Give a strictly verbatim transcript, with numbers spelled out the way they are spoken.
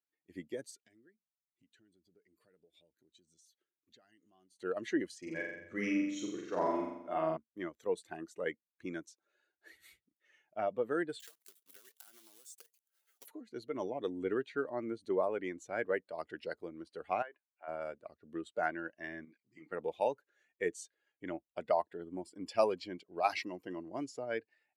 If he gets angry, he turns into the Incredible Hulk, which is this giant monster. I'm sure you've seen it. Green, super strong, uh, you know, throws tanks like peanuts. uh, but very destructive, very animalistic. Of course, there's been a lot of literature on this duality inside, right? Doctor Jekyll and Mister Hyde, uh, Doctor Bruce Banner and the Incredible Hulk. It's, you know, a doctor, the most intelligent, rational thing on one side,